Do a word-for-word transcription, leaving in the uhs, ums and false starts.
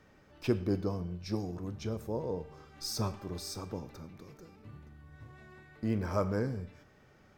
که بدان جور و جفا صبر و ثباتم دادند. این همه